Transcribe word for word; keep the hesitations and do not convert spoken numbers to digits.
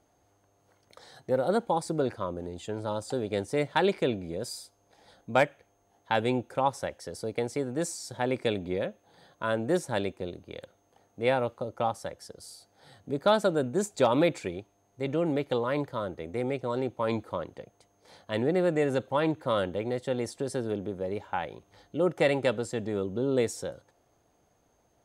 There are other possible combinations also. We can say helical gears, but having cross axis. So, you can see that this helical gear and this helical gear, they are cross axis. Because of the, this geometry, they do not make a line contact, they make only point contact. And whenever there is a point contact, naturally stresses will be very high, load carrying capacity will be lesser.